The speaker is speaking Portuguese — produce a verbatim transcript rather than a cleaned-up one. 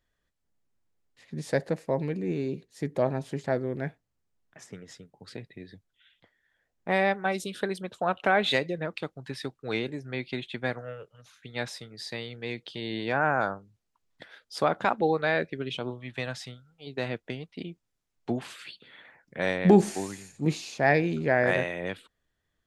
De certa forma, ele se torna assustador, né? Sim, sim, com certeza. É, mas infelizmente foi uma tragédia, né, o que aconteceu com eles, meio que eles tiveram um, um fim assim, sem meio que, ah, só acabou, né, tipo, eles estavam vivendo assim e de repente, puf, é, foi, Buf, vixe, aí já era. é,